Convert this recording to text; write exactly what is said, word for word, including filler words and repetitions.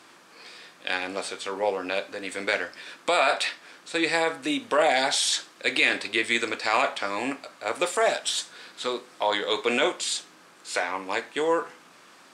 Uh, unless it's a roller nut, then even better. But, so you have the brass, again, to give you the metallic tone of the frets. So all your open notes sound like your